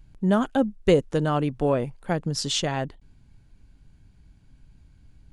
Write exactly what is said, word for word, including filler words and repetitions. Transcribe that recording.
"Not a bit the naughty boy," cried Missus Shad.